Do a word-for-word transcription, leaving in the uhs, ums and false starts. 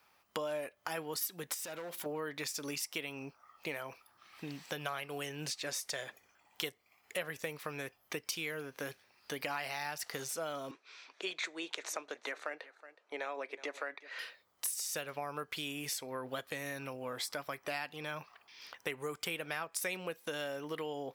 but I will would settle for just at least getting, you know, the nine wins just to get everything from the, the tier that the, the guy has, because um, each week it's something different, you know, like a different set of armor piece or weapon or stuff like that, you know. They rotate them out. Same with the little